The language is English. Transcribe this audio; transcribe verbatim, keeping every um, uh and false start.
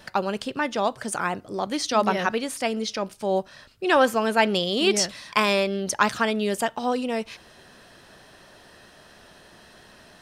I want to keep my job because I love this job. Yeah. I'm happy to stay in this job for, you know, as long as I need. Yeah. And I kind of knew, it's like, oh, you know,